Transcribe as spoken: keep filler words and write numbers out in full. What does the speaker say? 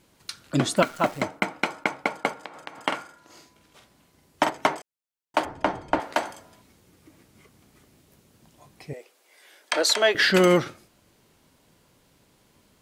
and you start tapping. Okay, let's make sure